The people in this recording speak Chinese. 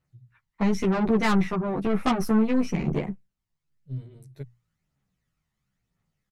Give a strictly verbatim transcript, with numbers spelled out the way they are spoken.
很喜欢度假的时候就是放松悠闲一点。嗯，对。